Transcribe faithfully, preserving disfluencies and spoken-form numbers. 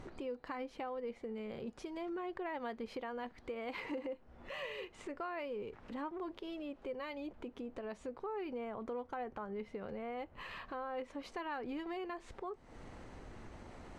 っていう会社をですね、いちねんまえくらいまで知らなくてすごいランボギーニって何って聞いたらすごいね驚かれたんですよね。はい、そしたら有名なスポッ